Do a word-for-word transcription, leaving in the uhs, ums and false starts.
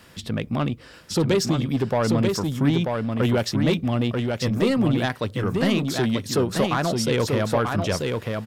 to make money. So basically, money. you either borrow so money for free, borrow money or you actually free, make money, or you actually and then when money, you act like you're a bank, so you, so so I don't say okay, I borrowed from Jeff.